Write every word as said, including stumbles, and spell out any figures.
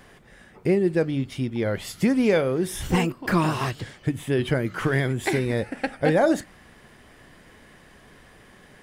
in the W T B R studios. Thank God. Instead of trying to cram this thing in. I mean, that was